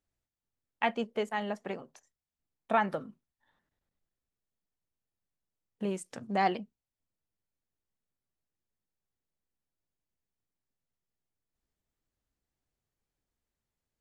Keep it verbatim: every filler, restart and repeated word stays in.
A ti te salen las preguntas. Random. Listo, dale.